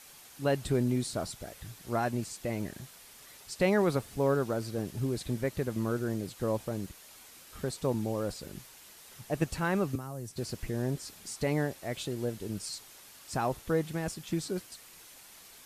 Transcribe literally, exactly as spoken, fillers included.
led to a new suspect, Rodney Stanger. Stanger was a Florida resident who was convicted of murdering his girlfriend, Crystal Morrison. At the time of Molly's disappearance, Stanger actually lived in Southbridge, Massachusetts.